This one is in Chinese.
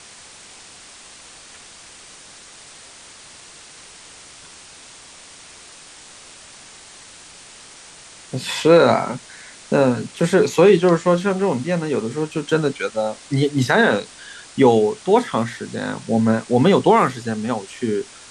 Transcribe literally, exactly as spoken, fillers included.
是啊，嗯，就是所以就是说，像这种店呢，有的时候就真的觉得，你你想想，有多长时间，我们我们有多长时间没有去